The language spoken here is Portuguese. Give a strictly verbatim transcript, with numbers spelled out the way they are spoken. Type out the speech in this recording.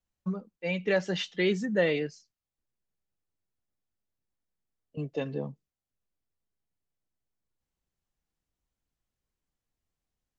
entre essas três ideias, entendeu?